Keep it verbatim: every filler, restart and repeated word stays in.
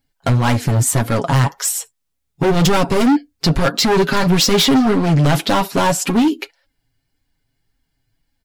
A Life in Several Acts. We will drop in to part two of the conversation where we left off last week.